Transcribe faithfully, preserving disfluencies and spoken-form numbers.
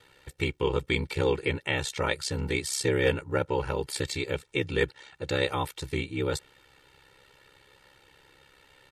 People have been killed in airstrikes in the Syrian rebel-held city of Idlib a day after the U S